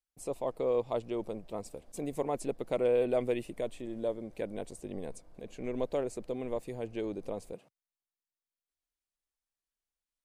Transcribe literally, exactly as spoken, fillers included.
să facă H D-ul pentru transfer. Sunt informațiile pe care le-am verificat și le avem chiar din această dimineață. Deci în următoarele săptămâni va fi H D-ul de transfer.